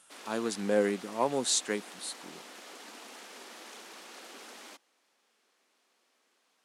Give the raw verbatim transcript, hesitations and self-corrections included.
I was married almost straight from school.